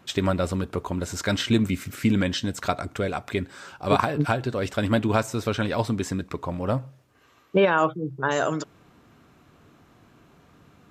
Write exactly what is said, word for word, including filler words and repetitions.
den man da so mitbekommt. Das ist ganz schlimm, wie viele Menschen jetzt gerade aktuell abgehen. Aber mhm. halt, haltet euch dran. Ich meine, du hast das wahrscheinlich auch so ein bisschen mitbekommen, oder? Ja, auf jeden Fall. Und